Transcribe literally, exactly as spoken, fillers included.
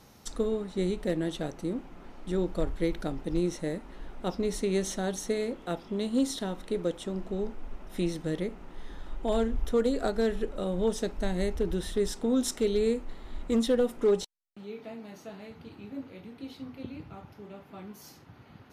इसको यही कहना चाहती हूँ, जो कॉर्पोरेट कंपनीज़ है अपनी सी एस आर से अपने ही स्टाफ के बच्चों को फ़ीस भरे, और थोड़ी अगर हो सकता है तो दूसरे स्कूल्स के लिए इंस्टेड ऑफ प्रोजेक्ट, ये टाइम ऐसा है कि इवन एजुकेशन के लिए आप थोड़ा फंड्स